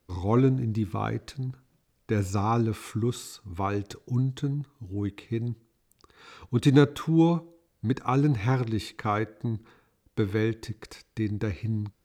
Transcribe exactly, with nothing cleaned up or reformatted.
rollen in die Weiten, der Saale Fluss wallt unten ruhig hin, und die Natur mit allen Herrlichkeiten bewältigt den dahin